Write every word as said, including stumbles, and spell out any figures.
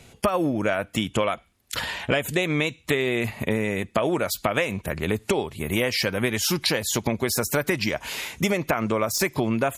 Paura titola. L'AfD mette eh, paura, spaventa gli elettori e riesce ad avere successo con questa strategia, diventando la seconda